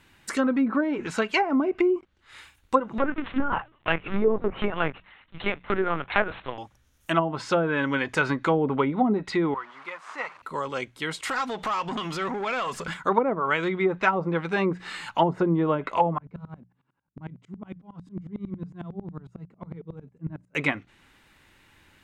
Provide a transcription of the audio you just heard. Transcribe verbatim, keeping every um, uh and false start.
it's going to be great. It's like, yeah, it might be. But what if it's not? Like, you also can't, like, you can't put it on a pedestal. And all of a sudden, when it doesn't go the way you want it to, or you get sick, or, like, there's travel problems, or what else, or whatever, right? There could be a thousand different things. All of a sudden, you're like, oh, my God, my my Boston dream is now over. It's like, okay, well, and that's, again,